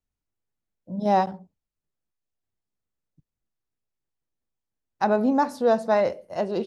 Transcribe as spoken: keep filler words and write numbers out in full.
Ja, aber wie machst du das? Weil, also ich